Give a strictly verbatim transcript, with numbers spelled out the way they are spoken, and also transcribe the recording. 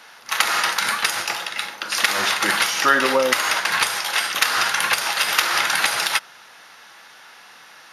It's a nice big straightaway.